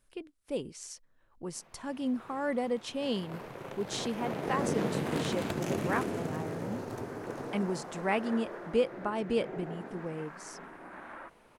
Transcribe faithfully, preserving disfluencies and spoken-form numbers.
wicked face was tugging hard at a chain which she had fastened to the ship with a grapple iron, and was dragging it bit by bit beneath the waves.